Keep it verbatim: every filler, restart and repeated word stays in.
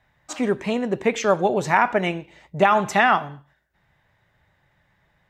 The prosecutor painted the picture of what was happening downtown.